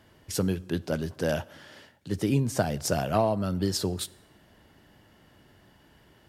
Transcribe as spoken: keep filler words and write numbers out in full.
liksom utbyta lite, lite insights. Så här. Ja, men vi såg